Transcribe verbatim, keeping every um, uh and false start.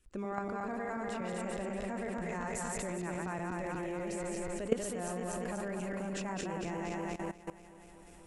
The Morocco perpetrators have been recovered perhaps during that five hundred years, but if so, it's covering her own tragedy again.